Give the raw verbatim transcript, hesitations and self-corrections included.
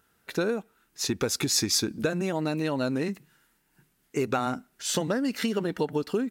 c'est parce que c'est ce, d'année en année en année, eh ben, sans même écrire mes propres trucs,